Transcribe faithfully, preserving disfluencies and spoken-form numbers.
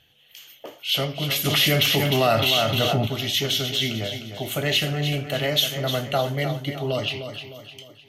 Són construccions populars, de composició senzilla, que ofereixen un interès fonamentalment tipològic.